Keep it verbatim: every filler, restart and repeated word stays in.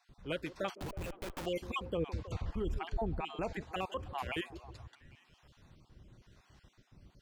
และติดตั้งอุปกรณ์ขโมยเพิ่มเติมเพื่อใช้ป้องกันและติดตามรถหาย